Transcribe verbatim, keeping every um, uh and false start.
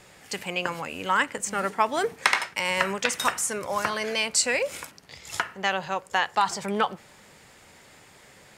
depending on what you like. It's not a problem. And we'll just pop some oil in there too. And that'll help that butter from not